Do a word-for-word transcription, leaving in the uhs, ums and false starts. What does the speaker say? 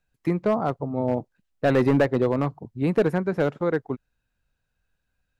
distinto a como la leyenda que yo conozco. Y es interesante saber sobre cultura